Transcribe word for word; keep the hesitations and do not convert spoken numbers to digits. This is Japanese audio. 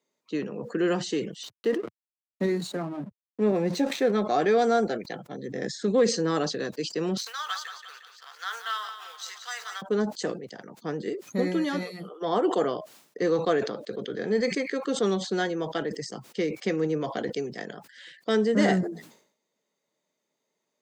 っていうのが来るらしいの知ってる？えー、知らない。なんかめちゃくちゃなんかあれはなんだみたいな感じですごい砂嵐がやってきて、もう砂嵐が来るとさ、なんらもう視界がなくなっちゃうみたいな感じ。本当にある、まあ、あるから描かれたってことだよね。で結局その砂に巻かれてさ、け煙に巻かれてみたいな感じで、うん